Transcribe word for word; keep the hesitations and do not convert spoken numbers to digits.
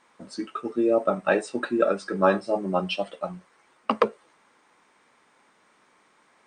Südkorea beim Eishockey als gemeinsame Mannschaft an.